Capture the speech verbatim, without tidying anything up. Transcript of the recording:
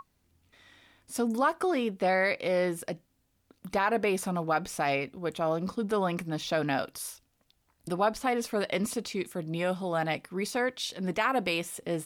So luckily, there is a database on a website, which I'll include the link in the show notes. The website is for the Institute for Neo-Hellenic Research, and the database is